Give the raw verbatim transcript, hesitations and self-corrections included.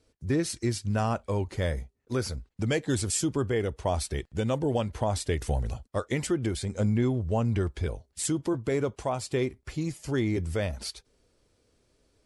This is not okay. Listen, the makers of Super Beta Prostate, the number one prostate formula, are introducing a new wonder pill, Super Beta Prostate P three Advanced.